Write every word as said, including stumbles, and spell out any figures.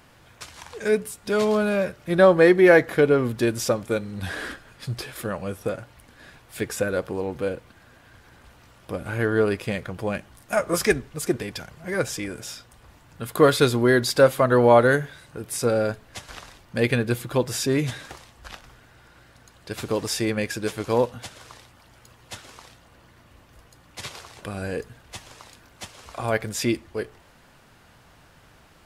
It's doing it. You know, maybe I could have did something different with that. Fix that up a little bit. But I really can't complain. Oh, let's get let's get daytime. I gotta see this. Of course, there's weird stuff underwater that's uh, making it difficult to see. Difficult to see makes it difficult. But oh, I can see. Wait.